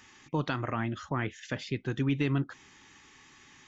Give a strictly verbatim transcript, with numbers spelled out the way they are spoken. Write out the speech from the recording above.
bod am rain chwaith, felly dydw i ddim yn